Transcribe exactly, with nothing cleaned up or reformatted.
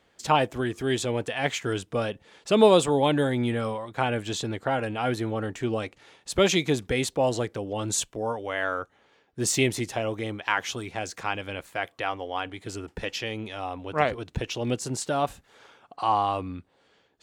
tied three three, so I went to extras. But some of us were wondering, you know, kind of just in the crowd, and I was even wondering too, like, especially because baseball is like the one sport where the C M C title game actually has kind of an effect down the line because of the pitching um, with, right. the, with the pitch limits and stuff. Um,